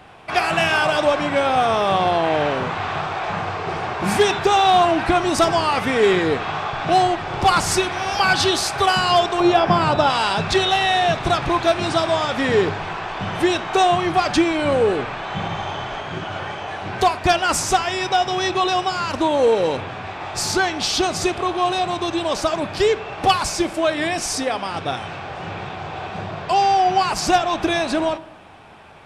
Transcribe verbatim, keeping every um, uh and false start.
Galera do Amigão! Vitão, camisa nove. Um passe magistral do Yamada. De letra para o camisa nove. Vitão invadiu. Toca na saída do Igor Leonardo. Sem chance para o goleiro do Dinossauro. Que passe foi esse, Yamada? um a zero, treze no